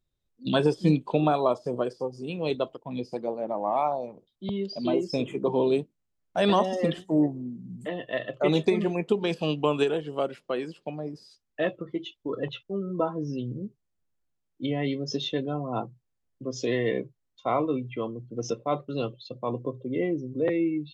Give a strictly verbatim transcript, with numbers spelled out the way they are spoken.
Mas assim, como é lá, você vai sozinho, aí dá pra conhecer a galera lá, é Isso, mais isso. sentido o rolê. Aí, nossa, assim, É, tipo, é, é, é eu porque, não tipo, entendi muito bem, são bandeiras de vários países, como é isso? é porque, tipo, é tipo um barzinho, e aí você chega lá, você fala o idioma que você fala, por exemplo, você fala português, inglês,